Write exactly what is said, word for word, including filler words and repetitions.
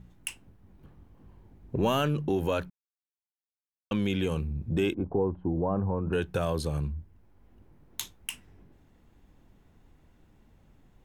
one over one million they equal to one hundred thousand.